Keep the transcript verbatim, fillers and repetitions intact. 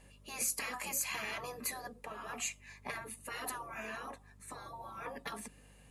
He stuck his head into the barge and felt around for one of the